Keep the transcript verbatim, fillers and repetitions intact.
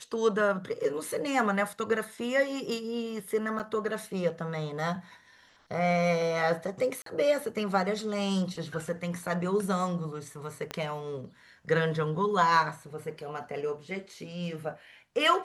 estuda pri no cinema, né, fotografia e e cinematografia também, né. Eh, você tem que saber, você tem várias lentes, você tem que saber os ângulos, se você quer um grande angular, se você quer uma teleobjetiva. Eu